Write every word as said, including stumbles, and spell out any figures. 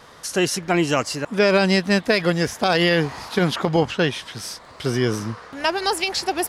z tej sygnalizacji. Wera nie, nie tego nie staje, ciężko było przejść przez, przez jezdnię. Na pewno zwiększy to bezpieczeństwo.